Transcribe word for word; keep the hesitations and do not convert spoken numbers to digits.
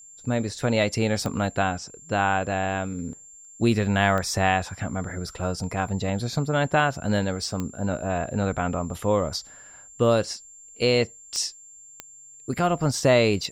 maybe it's twenty eighteen or something like that, that um, we did an hour set. I can't remember who was closing, Gavin James or something like that. And then there was some uh, another band on before us. But it, we got up on stage